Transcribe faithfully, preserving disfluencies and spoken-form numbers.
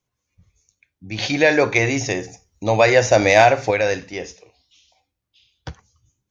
Vigila lo que dices, no vayas a mear fuera del tiesto.